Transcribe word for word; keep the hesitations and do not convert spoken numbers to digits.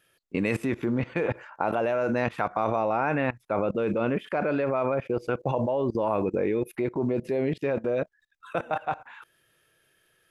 E nesse filme a galera, né, chapava lá, né? Ficava doidona e os caras levavam as pessoas pra roubar os órgãos. Aí eu fiquei com medo de Amsterdã.